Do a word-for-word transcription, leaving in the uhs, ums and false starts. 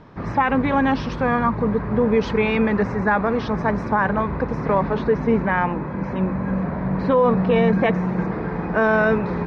Stvarno bilo nešto što je onako da ubiješ vrijeme, da se zabaviš, ali sad je stvarno katastrofa što je svi znamo. Mislim, psovke, seks, uh,